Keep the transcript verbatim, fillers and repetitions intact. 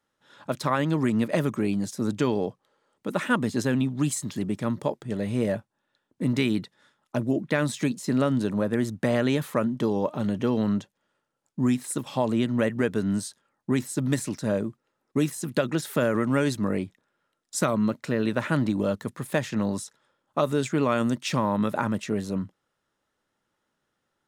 of tying a ring of evergreens to the door, but the habit has only recently become popular here. Indeed, I walk down streets in London where there is barely a front door unadorned. Wreaths of holly and red ribbons, wreaths of mistletoe, wreaths of Douglas fir and rosemary. Some are clearly the handiwork of professionals, others rely on the charm of amateurism.